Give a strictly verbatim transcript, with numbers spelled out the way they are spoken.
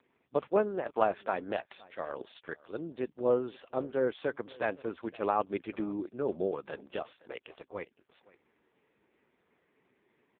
But when at last I met Charles Strickland, it was under circumstances which allowed me to do no more than just make his acquaintance.